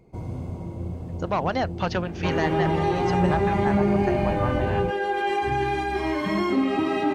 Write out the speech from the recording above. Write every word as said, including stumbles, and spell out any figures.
จะบอกว่าเนี่ยพอเชลเป็นฟรีแลนซ์เนี่ยพี่เชลไปรับงานงานร้านกาแฟบ่อยมากเลยนะ